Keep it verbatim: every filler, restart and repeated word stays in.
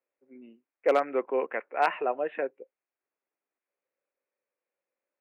الكلام ده كو كانت احلى مشهد.